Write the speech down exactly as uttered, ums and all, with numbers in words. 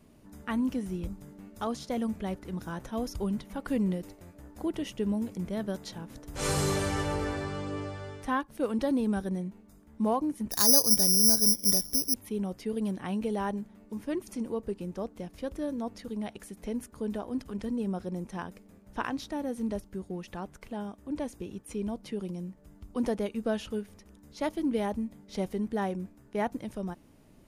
Angesehen. Ausstellung bleibt im Rathaus und verkündet. Gute Stimmung in der Wirtschaft. Tag für Unternehmerinnen. Morgen sind alle Unternehmerinnen in das B I C Nordthüringen eingeladen. Um fünfzehn Uhr beginnt dort der vierte Nordthüringer Existenzgründer- und Unternehmerinnen-Tag. Veranstalter sind das Büro Startklar und das B I C Nordthüringen. Unter der Überschrift Chefin werden, Chefin bleiben werden Informationen